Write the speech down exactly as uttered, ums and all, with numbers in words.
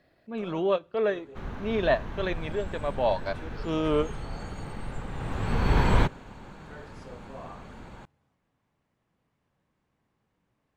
ไม่รู้อะ ก็เลย นี่แหละ ก็เลยมีเรื่องจะมาบอกอะ คือ